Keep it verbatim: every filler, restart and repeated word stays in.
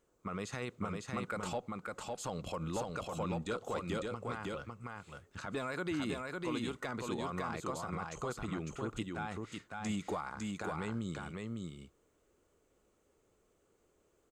มันไม่ใช่มันไม่ใช่มันกระทบมันกระทบส่งผลลบกับคนเยอะกว่าเยอะกว่าเยอะมากๆเลยครับอย่างไรก็ดีอย่างไรก็ดีกลยุทธ์การไปสู่ออนไลน์ก็สามารถช่วยพยุงธุรกิจได้ดีกว่าดีกว่าไม่มีการไม่มี